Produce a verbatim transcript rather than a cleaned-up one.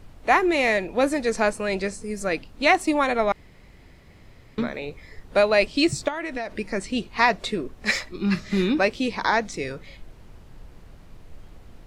that man wasn't just hustling, just he's like, yes, he wanted a lot of money, but like he started that because he had to. Mm-hmm. Like he had to.